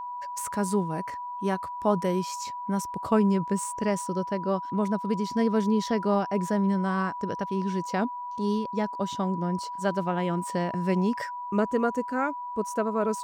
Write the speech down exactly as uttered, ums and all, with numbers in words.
wskazówek, jak podejść na spokojnie, bez stresu do tego, można powiedzieć, najważniejszego egzaminu na tym etapie ich życia i jak osiągnąć zadowalający wynik. Matematyka, podstawowa roz,